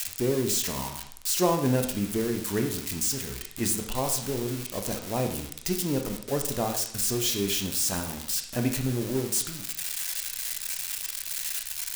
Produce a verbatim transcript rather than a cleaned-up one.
Very strong, strong enough to be very gravely considered, is the possibility of that writing taking up an orthodox association of sounds and becoming a world speak.